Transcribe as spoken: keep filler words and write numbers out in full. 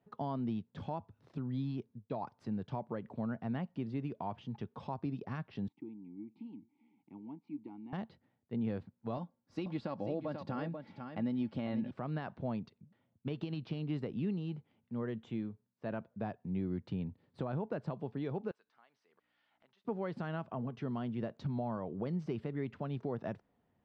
on the top three dots in the top right corner, and that gives you the option to copy the actions to a new routine. And once you've done that, then you have, well, saved yourself a, whole, yourself bunch of time, a whole bunch of time, and then you can, then from that point, make any changes that you need in order to set up that new routine. So I hope that's helpful for you. I hope that's a time saver. And just before I sign off, I want to remind you that tomorrow, Wednesday, February twenty-fourth at